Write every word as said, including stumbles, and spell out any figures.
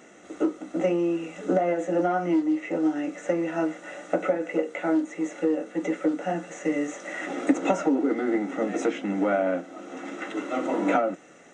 the layers of an onion, if you like, so you have appropriate currencies for, for different purposes. It's possible that we're moving from a position where currency